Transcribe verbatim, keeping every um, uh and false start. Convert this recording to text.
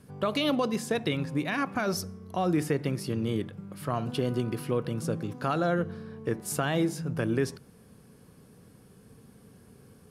Talking about the settings, the app has all the settings you need, from changing the floating circle color, its size, the list